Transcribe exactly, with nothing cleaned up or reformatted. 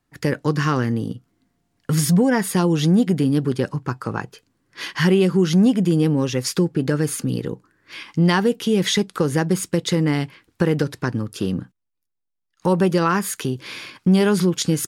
charakter odhalený. Vzbúra sa už nikdy nebude opakovať. Hriech už nikdy nemôže vstúpiť do vesmíru. Naveky je všetko zabezpečené pred odpadnutím. Obeť lásky nerozlučne